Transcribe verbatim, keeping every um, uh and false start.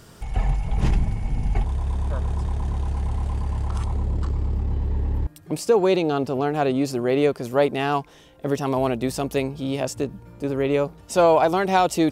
I'm still waiting on to learn how to use the radio because right now, every time I want to do something, he has to do the radio. So I learned how to